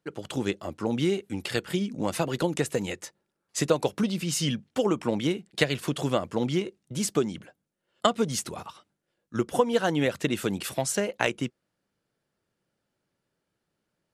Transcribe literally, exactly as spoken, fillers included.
pour trouver un plombier, une crêperie ou un fabricant de castagnettes. C'est encore plus difficile pour le plombier, car il faut trouver un plombier disponible. Un peu d'histoire. Le premier annuaire téléphonique français a été